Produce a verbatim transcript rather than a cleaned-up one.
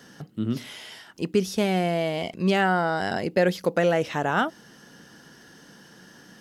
Mm-hmm. Υπήρχε μια υπέροχη κοπέλα, η Χαρά,